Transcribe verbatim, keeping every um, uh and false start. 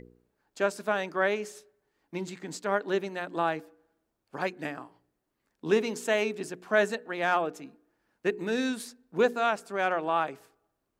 Justifying grace means you can start living that life right now. Living saved is a present reality that moves with us throughout our life.